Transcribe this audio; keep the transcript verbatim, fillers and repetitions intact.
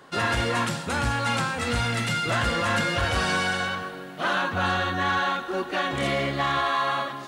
Habana ku kanila.